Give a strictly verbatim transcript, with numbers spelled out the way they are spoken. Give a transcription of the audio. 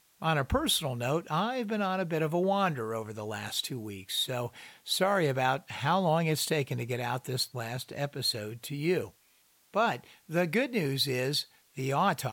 On a personal note, I've been on a bit of a wander over the last two weeks, so sorry about how long it's taken to get out this last episode to you. But the good news is the autopsy